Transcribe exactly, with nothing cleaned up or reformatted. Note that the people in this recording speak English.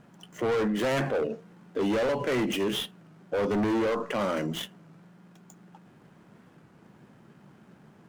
For example, the Yellow Pages or the New York Times.